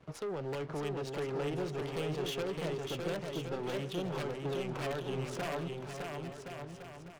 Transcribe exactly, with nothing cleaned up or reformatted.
Also, when local industry leaders are keen to showcase the best of the region, hopefully encouraging some